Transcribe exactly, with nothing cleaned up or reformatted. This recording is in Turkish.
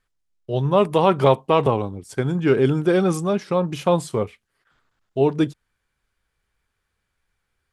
Onlar daha gaddar davranır. Senin diyor elinde en azından şu an bir şans var. Oradaki